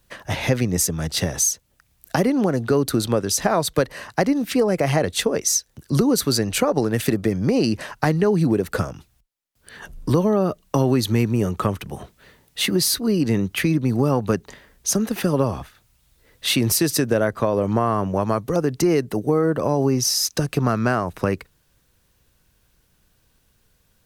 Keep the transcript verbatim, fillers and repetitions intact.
a heaviness in my chest. I didn't want to go to his mother's house, but I didn't feel like I had a choice. Louis was in trouble, and if it had been me, I know he would have come. Laura always made me uncomfortable. She was sweet and treated me well, but something felt off. She insisted that I call her mom. While my brother did, the word always stuck in my mouth like